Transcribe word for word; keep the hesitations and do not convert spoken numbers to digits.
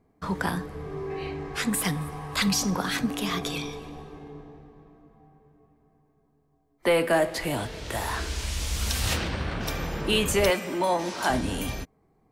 호가 항상 당신과 함께하길. 때가 되었다. 이제 몽환이